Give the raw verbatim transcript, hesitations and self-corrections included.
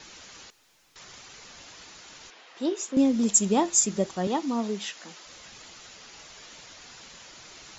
Песня для тебя всегда твоя малышка.